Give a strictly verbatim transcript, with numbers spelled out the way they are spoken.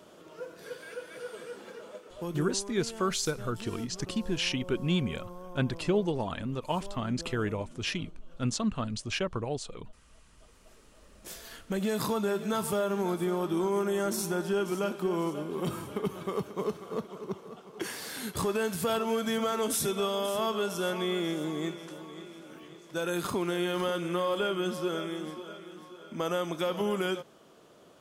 Eurystheus first set Hercules to keep his sheep at Nemea, and to kill the lion that ofttimes carried off the sheep, and sometimes the shepherd also. خودت فرمودی منو صدا بزنید در خونه من ناله بزنید منم قبولت